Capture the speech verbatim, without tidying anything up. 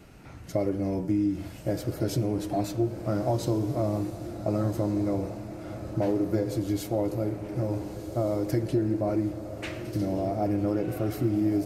Try to, you know, be as professional as possible. And also, um, I learned from, you know, my older vets as far as, like, you know, uh, taking care of your body. You know, I, I didn't know that the first few years.